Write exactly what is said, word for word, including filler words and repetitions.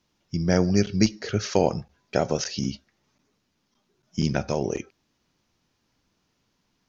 I mewn i'r meicroffon gafodd hi un Nadolig.